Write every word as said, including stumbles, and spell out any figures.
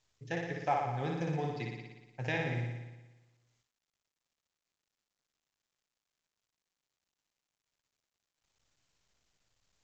تكتب صح. لو انت المنتج هتعمل ايه؟